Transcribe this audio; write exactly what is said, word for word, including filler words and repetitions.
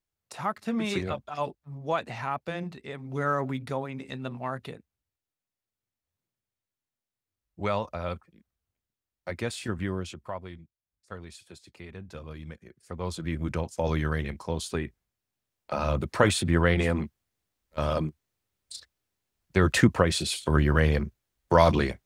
Talk to Good for me you. about what happened and where are we going in the market? Well, uh, I guess your viewers are probably fairly sophisticated, although you may, for those of you who don't follow uranium closely, uh, the price of uranium, um, there are two prices for uranium broadly.